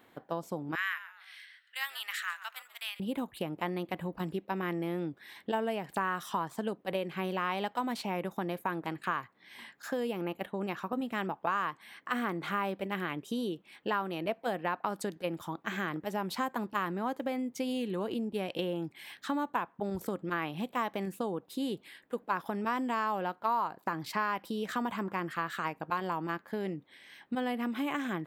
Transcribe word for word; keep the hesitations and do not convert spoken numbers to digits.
เติบโตสูงมากเรื่องนี้นะคะก็เป็นประเด็นที่ถกเถียงกันในกระทู้พันทิปประมาณนึงเราเลยอยากจะขอสรุปประเด็นไฮไลท์แล้วก็มาแชร์ให้ทุกคนได้ฟังกันค่ะคืออย่างในกระทู้เนี่ยเขาก็มีการบอกว่าอาหารไทยเป็นอาหารที่เราเนี่ยได้เปิดรับเอาจุดเด่นของอาหารประจำชาติต่างๆไม่ว่าจะเป็นจีนหรือว่าอินเดียเองเข้ามาปรับปรุงสูตรใหม่ให้กลายเป็นสูตรที่ถูกปากคนบ้านเราแล้วก็ต่างชาติที่เข้ามาทำการค้าขายกับบ้านเรามากขึ้นมันเลยทำให้อาหาร